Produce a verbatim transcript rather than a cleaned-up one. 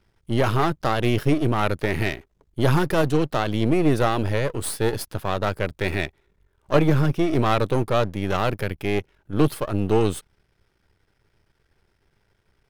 یہاں تاریخی عمارتیں ہیں، یہاں کا جو تعلیمی نظام ہے اس سے استفادہ کرتے ہیں اور یہاں کی عمارتوں کا دیدار کر کے لطف اندوز